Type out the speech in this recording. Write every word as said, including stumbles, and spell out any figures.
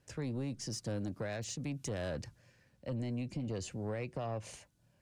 three weeks is done, the grass should be dead. And then you can just rake off